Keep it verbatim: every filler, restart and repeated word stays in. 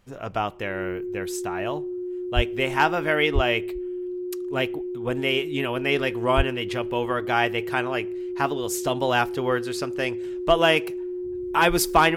about their their style. Like they have a very like like when they you know when they like run and they jump over a guy, they kind of like have a little stumble afterwards or something. But like I was fine